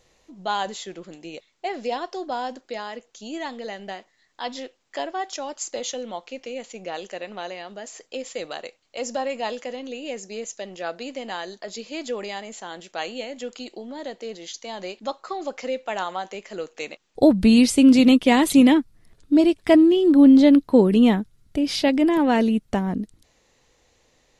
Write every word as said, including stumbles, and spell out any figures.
ਬਾਅਦ ਸ਼ੁਰੂ ਹੁੰਦੀ ਹੈ। ਇਹ ਵਿਆਹ ਤੋਂ ਬਾਅਦ ਪਿਆਰ ਕੀ ਰੰਗ ਲੈਂਦਾ ਹੈ, ਅੱਜ ਕਰਵਾ ਚੌਥ ਸਪੈਸ਼ਲ ਮੌਕੇ ਤੇ ਅਸੀਂ ਗੱਲ ਕਰਨ ਵਾਲੇ ਹਾਂ ਬਸ ਇਸੇ ਬਾਰੇ। ਇਸ ਬਾਰੇ ਗੱਲ ਕਰਨ ਲਈ ਐਸ ਬੀ ਐਸ ਪੰਜਾਬੀ ਦੇ ਨਾਲ ਅਜਿਹੇ ਜੋੜਿਆਂ ਨੇ ਸਾਂਝ ਪਾਈ ਹੈ ਜੋ ਕਿ ਉਮਰ ਅਤੇ ਰਿਸ਼ਤਿਆਂ ਦੇ ਵੱਖੋ ਵੱਖਰੇ ਪੜਾਵਾਂ ਤੇ ਖਲੋਤੇ ਨੇ। ਉਹ ਵੀਰ ਸਿੰਘ ਜੀ ਨੇ ਕਿਹਾ ਸੀ ਨਾ, ਮੇਰੇ ਕੰਨੀ ਗੁੰਜਨ ਘੋੜੀਆਂ ਤੇ ਸ਼ਗਨਾਂ ਵਾਲੀ ਤਾਨ।